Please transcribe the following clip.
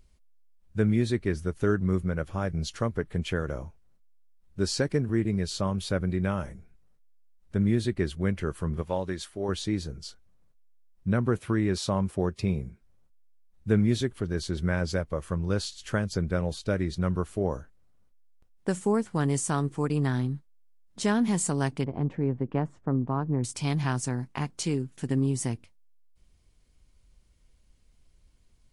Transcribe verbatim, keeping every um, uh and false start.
The music is the third movement of Haydn's Trumpet Concerto. The second reading is Psalm seventy-nine. The music is Winter from Vivaldi's Four Seasons. Number three is Psalm fourteen. The music for this is Mazeppa from Liszt's Transcendental Studies number four. The fourth one is Psalm forty-nine. John has selected entry of the guests from Wagner's Tannhauser, Act two, for the music.